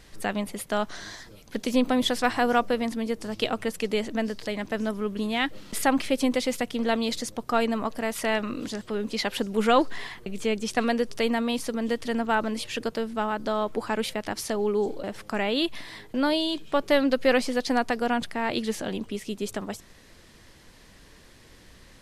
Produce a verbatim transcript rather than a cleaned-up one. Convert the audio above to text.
Więc jest to jakby tydzień po Mistrzostwach Europy, więc będzie to taki okres, kiedy jest, będę tutaj na pewno w Lublinie. Sam kwiecień też jest takim dla mnie jeszcze spokojnym okresem, że tak powiem cisza przed burzą, gdzie gdzieś tam będę tutaj na miejscu, będę trenowała, będę się przygotowywała do Pucharu Świata w Seulu w Korei. No i potem dopiero się zaczyna ta gorączka Igrzysk Olimpijskich gdzieś tam właśnie.